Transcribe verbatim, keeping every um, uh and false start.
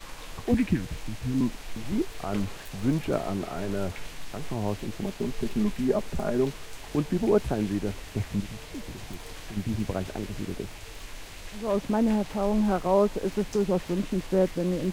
Umgekehrt, Sie an Wünsche an eine Krankenhausinformationstechnologieabteilung und wie beurteilen Sie das, dass in diesem Bereich angesiedelt ist? Also aus meiner Erfahrung heraus ist es durchaus wünschenswert, wenn die